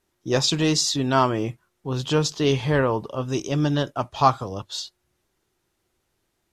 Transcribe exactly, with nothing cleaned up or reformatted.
Yesterday's tsunami was just a herald of the imminent apocalypse.